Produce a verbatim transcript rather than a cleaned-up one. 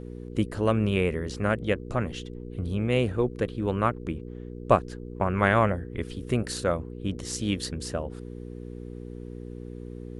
The calumniator is not yet punished, and he may hope that he will not be, but, on my honor, if he thinks so, he deceives himself.